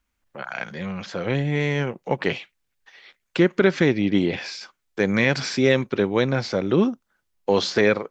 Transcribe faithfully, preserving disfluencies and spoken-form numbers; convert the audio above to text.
Vale, vamos a ver. Ok. ¿Qué preferirías? ¿Tener siempre buena salud o ser